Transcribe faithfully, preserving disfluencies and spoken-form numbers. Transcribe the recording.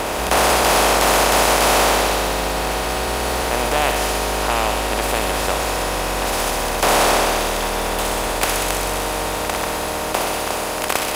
And that's how you defend yourself.